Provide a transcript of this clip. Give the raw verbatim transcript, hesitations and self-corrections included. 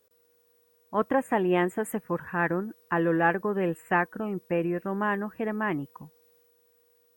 Otras alianzas se forjaron a lo largo del Sacro Imperio Romano Germánico.